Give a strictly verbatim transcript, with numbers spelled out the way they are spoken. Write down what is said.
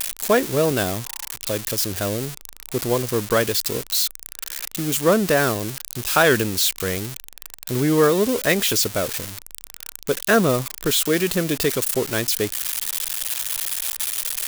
"Quite well now," replied Cousin Helen, with one of her brightest looks. "He was run down and tired in the spring, and we were a little anxious about him. But Emma persuaded him to take a fortnight's vacation.